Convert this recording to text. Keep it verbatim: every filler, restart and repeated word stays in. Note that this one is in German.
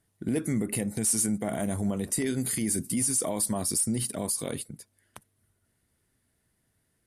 Lippenbekenntnisse sind bei einer humanitären Krise dieses Ausmaßes nicht ausreichend.